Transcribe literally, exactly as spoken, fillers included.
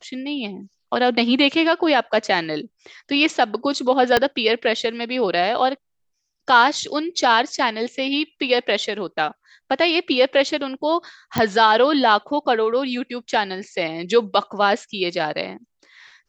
Option नहीं है, और अब नहीं देखेगा कोई आपका चैनल। तो ये सब कुछ बहुत ज्यादा पीयर प्रेशर में भी हो रहा है। और काश उन चार चैनल से ही पीयर प्रेशर होता। पता है ये पीयर प्रेशर उनको हजारों लाखों करोड़ों यूट्यूब चैनल से हैं जो बकवास किए जा रहे हैं।